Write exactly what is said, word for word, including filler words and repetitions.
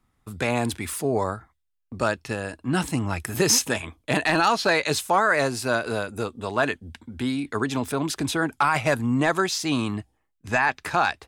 of bands before, but uh, nothing like this thing. And and I'll say, as far as uh, the, the the Let It Be original film is concerned, I have never seen that cut